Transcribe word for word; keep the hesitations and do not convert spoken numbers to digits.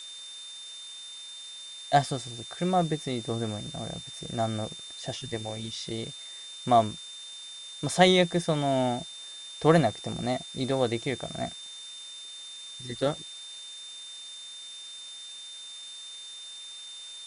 あ、そうそうそう。車は別にどうでもいいな。俺は別に何の車種でもいいし、まあ、まあ、最悪その、取れなくてもね、移動はできるからね。実は